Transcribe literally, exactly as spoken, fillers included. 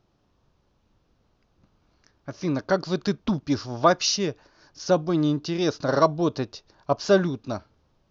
Афина, как вы ты тупишь? Вообще с собой неинтересно работать абсолютно.